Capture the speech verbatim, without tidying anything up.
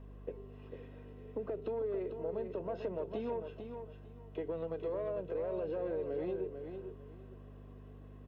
Nunca tuve momentos más emotivos que cuando me tocaba entregar la llave de Mevir